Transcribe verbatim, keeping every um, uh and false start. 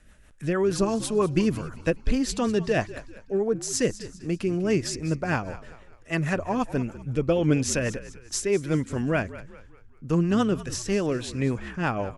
There was also a beaver that paced on the deck, or would sit, making lace in the bow, and had often, the bellman said, saved them from wreck, though none of the sailors knew how.